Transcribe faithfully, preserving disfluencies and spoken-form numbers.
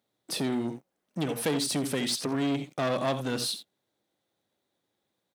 to, you know, phase two, phase three uh, of this